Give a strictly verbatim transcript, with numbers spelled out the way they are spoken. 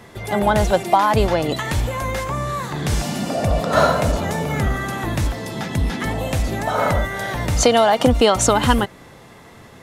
and one is with body weight. So you know what I can feel? So I had my